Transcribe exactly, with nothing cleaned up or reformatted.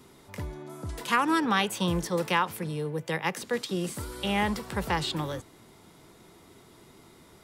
Count on my team to look out for you with their expertise and professionalism.